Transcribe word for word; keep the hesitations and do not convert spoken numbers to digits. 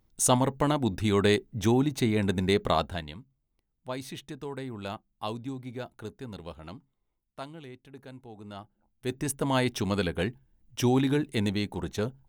സമർപ്പണബുദ്ധിയോടെ ജോലി ചെയ്യേണ്ടതിന്റെ പ്രാധാന്യം, വൈശിഷ്ട്യത്തോടെയുള്ള ഔദ്യോഗിക കൃത്യനിർവഹണം, തങ്ങൾ ഏറ്റെടുക്കാൻ പോകുന്ന വ്യത്യസ്തമായ ചുമതലകൾ, ജോലികൾ എന്നിവയെക്കുറിച്ച്